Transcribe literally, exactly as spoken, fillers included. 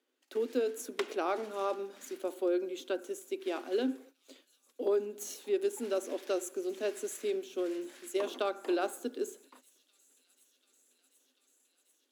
Tote zu beklagen haben. Sie verfolgen die Statistik ja alle. Und wir wissen, dass auch das Gesundheitssystem schon sehr stark belastet ist.